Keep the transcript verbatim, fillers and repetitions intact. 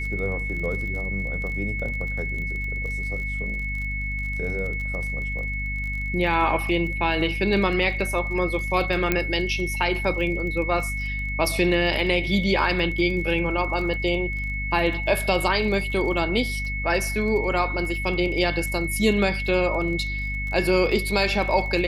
es gibt einfach viele Leute, die haben einfach wenig Dankbarkeit in sich und das ist halt schon sehr, sehr krass manchmal. Ja, auf jeden Fall. Ich finde, man merkt das auch immer sofort, wenn man mit Menschen Zeit verbringt und sowas, was für eine Energie die einem entgegenbringen und ob man mit denen halt öfter sein möchte oder nicht, weißt du, oder ob man sich von denen eher distanzieren möchte. Und also ich zum Beispiel habe auch gelernt,